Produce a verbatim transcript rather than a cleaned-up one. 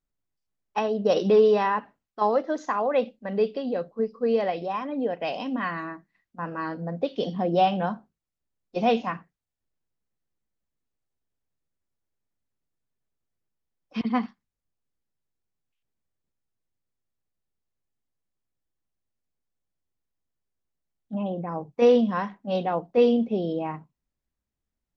Ê, vậy đi à, tối thứ sáu đi, mình đi cái giờ khuya khuya là giá nó vừa rẻ mà mà mà mình tiết kiệm thời gian nữa. Chị thấy sao? Ngày đầu tiên hả? Ngày đầu tiên thì à,